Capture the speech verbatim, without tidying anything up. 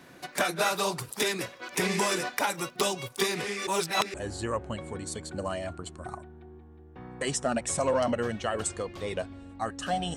As zero point four six milliamperes per hour. Based on accelerometer and gyroscope data, our tiny